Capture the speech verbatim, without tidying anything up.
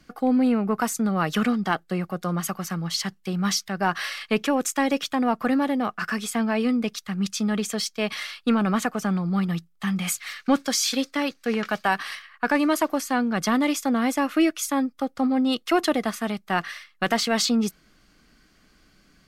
公務員を動かすのは世論だということを雅子さんもおっしゃっていましたが、え今日お伝えできたのはこれまでの赤木さんが歩んできた道のり、そして今の雅子さんの思いの一端です。もっと知りたいという方、赤木雅子さんがジャーナリストの相沢冬樹さんとともに共著で出された私は真実